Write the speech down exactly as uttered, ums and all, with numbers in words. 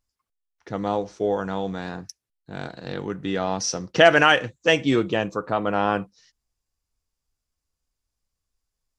come out four and oh, man. Uh, it would be awesome. Kevin, I thank you again for coming on.